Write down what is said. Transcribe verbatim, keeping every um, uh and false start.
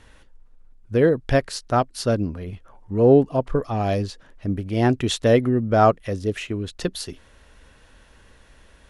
There Peck stopped suddenly, rolled up her eyes, and began to stagger about as if she was tipsy.